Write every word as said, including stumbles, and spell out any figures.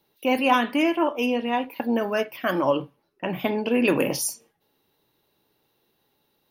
Geiriadur o eiriau Cernyweg Canol gan Henry Lewis.